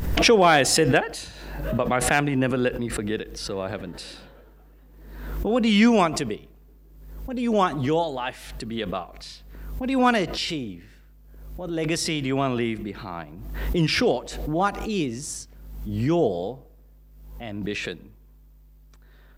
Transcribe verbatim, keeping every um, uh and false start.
Not sure why I said that, but my family never let me forget it, so I haven't. Well, what do you want to be? What do you want your life to be about? What do you want to achieve? What legacy do you want to leave behind? In short, what is your ambition?